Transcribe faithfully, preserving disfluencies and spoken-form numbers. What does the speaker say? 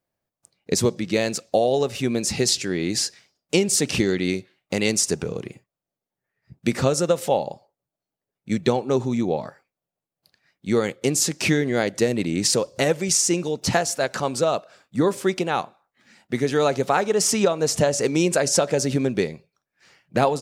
is what begins all of humans' histories, insecurity and instability. Because of the fall, you don't know who you are. You are insecure in your identity. So every single test that comes up, you're freaking out because you're like, if I get a C on this test, it means I suck as a human being. That was